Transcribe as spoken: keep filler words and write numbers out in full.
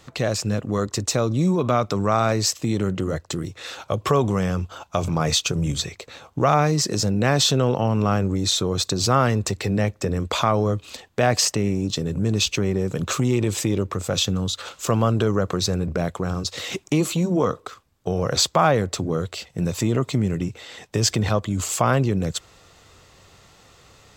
Podcast Network to tell you about the Rise Theater Directory, a program of Maestra Music. Rise is a national online resource designed to connect and empower backstage and administrative and creative theater professionals from underrepresented backgrounds. If you work or aspire to work in the theater community, this can help you find your next